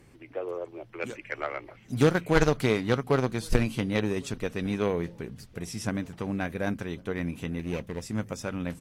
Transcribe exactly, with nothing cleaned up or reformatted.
invitado a dar una plática, yo, nada más. Yo recuerdo que yo recuerdo que usted era ingeniero y de hecho que ha tenido precisamente toda una gran trayectoria en ingeniería, pero así me pasaron la